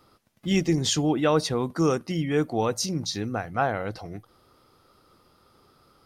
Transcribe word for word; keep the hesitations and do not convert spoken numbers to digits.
议定书要求各缔约国禁止买卖儿童。